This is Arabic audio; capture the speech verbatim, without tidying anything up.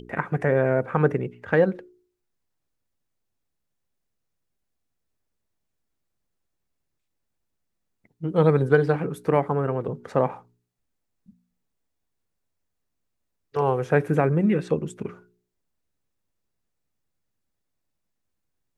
احمد آه، محمد هنيدي، تخيل. انا بالنسبه لي صراحه الاسطوره محمد رمضان بصراحه. اه مش عايز تزعل مني، بس هو الاسطوره.